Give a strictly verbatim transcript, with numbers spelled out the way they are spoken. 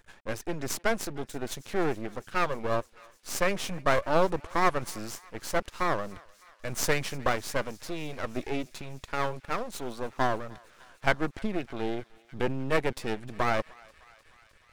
as indispensable to the security of the Commonwealth, sanctioned by all the provinces except Holland, and sanctioned by seventeen of the eighteen town councils of Holland, had repeatedly been negatived by